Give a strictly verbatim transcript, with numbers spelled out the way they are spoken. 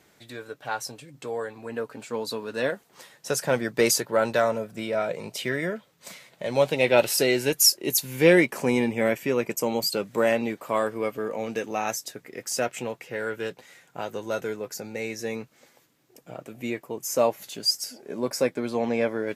You do have the passenger door and window controls over there. So that's kind of your basic rundown of the uh, interior. And one thing I gotta say is it's it's very clean in here. I feel like it's almost a brand new car. Whoever owned it last took exceptional care of it. Uh, the leather looks amazing. Uh, the vehicle itself just, it looks like there was only ever a